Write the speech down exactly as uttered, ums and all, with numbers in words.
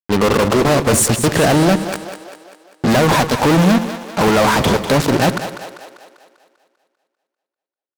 يجربوها، بس الفكرة قالك لو هتاكلها او لو هتحطها في الاكل